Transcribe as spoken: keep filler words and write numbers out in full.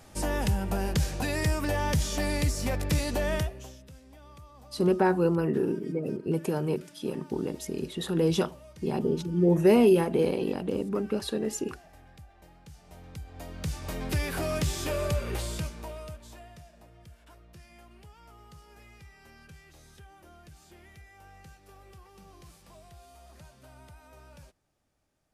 Ce n'est pas vraiment l'Internet qui est le problème, ce sont les gens. Il y a des gens mauvais, il y a des, il y a des bonnes personnes aussi.